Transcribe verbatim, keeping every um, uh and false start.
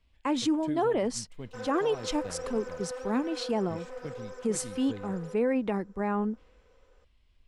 As you will notice, Johnny Chuck's coat is brownish yellow. His feet are very dark brown,